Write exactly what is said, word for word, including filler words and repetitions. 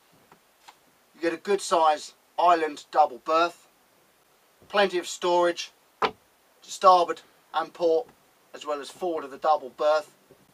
You get a good size island double berth, plenty of storage to starboard and port as well as forward of the double berth.